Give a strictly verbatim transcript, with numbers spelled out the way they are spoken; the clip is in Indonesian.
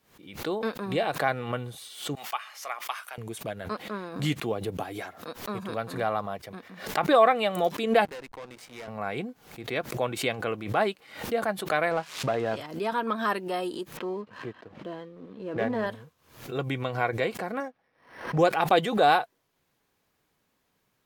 itu Mm-mm. dia akan mensumpah serapahkan Gus Banan. Mm-mm. Gitu aja bayar. Mm-mm. Gitu kan segala macam. Mm-mm. Tapi orang yang mau pindah dari kondisi yang lain gitu ya, kondisi yang lebih baik, dia akan sukarela bayar. Ya, dia akan menghargai itu. Gitu. Dan ya dan benar. Lebih menghargai karena buat apa juga